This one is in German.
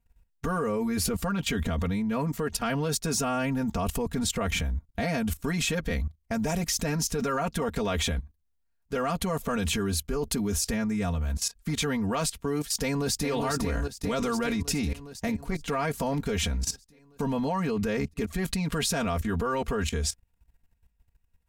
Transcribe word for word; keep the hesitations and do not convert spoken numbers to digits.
Burrow is a furniture company known for timeless design and thoughtful construction and free shipping, and that extends to their outdoor collection. Their outdoor furniture is built to withstand the elements, featuring rust-proof stainless steel stainless hardware, stainless, weather-ready teak, and quick-dry foam cushions. For Memorial Day, get fifteen percent off your Burrow purchase